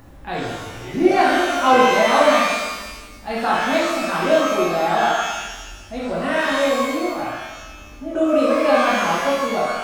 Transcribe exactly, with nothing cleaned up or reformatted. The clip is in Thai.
ไอ้เนี่ยเอาอีกแล้วไงไอ้สัตว์ไม่หาเรื่องคุยแล้วไอ้หัวหน้าเนี่ยมึงอ่ะมึงดูดิไม่เดินมาหาก็คือแบบ